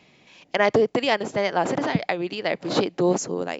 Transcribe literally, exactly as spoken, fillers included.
and I totally understand it lah so that's why I really like appreciate those who like